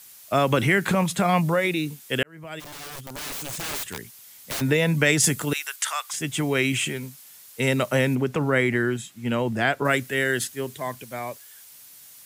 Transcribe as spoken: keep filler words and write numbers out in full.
Uh, but here comes Tom Brady, and everybody knows the rest is history. And then basically the Tuck situation and and with the Raiders, you know, that right there is still talked about.